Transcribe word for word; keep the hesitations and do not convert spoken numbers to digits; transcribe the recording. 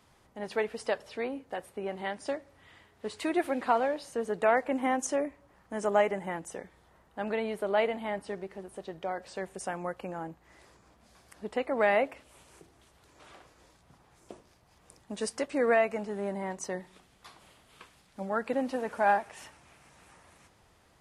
And it's ready for step three. That's the enhancer. There's two different colors. There's a dark enhancer and there's a light enhancer. I'm going to use the light enhancer because it's such a dark surface I'm working on. So take a rag and just dip your rag into the enhancer and work it into the cracks.